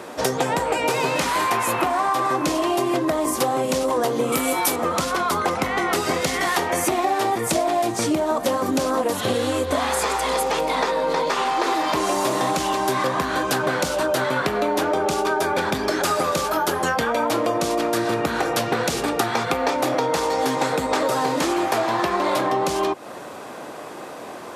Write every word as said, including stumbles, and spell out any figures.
Вспоминай свою Лолиту, сердце чье давно разбито.